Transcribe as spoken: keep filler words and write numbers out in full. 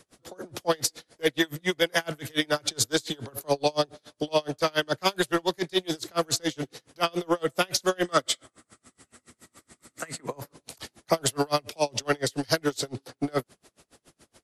important points that you've, you've been advocating, not just this year, but for a long, long time. Uh, Congressman, we'll continue this conversation down the road. Thanks very much. Thank you, Will. Congressman Ron Paul joining us from Henderson, Nevada.